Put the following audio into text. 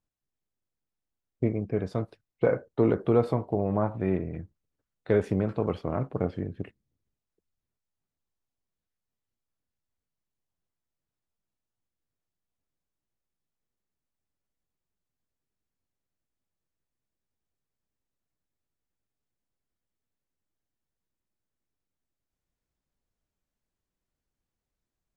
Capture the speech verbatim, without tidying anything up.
Sí, interesante. O sea, tus lecturas son como más de crecimiento personal, por así decirlo.